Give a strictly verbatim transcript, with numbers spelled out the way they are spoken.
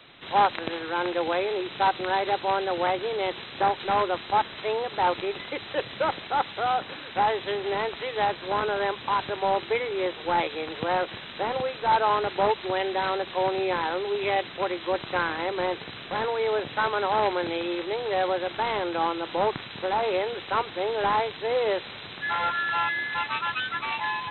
Horses had run away, and he's sitting right up on the wagon and don't know the fuck thing about it. I says, Nancy, that's one of them automobilious wagons. Well, then we got on a boat and went down to Coney Island. We had a pretty good time, and when we was coming home in the evening, there was a band on the boat playing something like this.